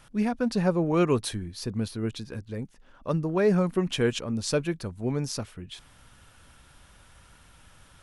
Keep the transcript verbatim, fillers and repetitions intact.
"We happen to have a word or two," said Mister Richards at length, "on the way home from church on the subject of women's suffrage."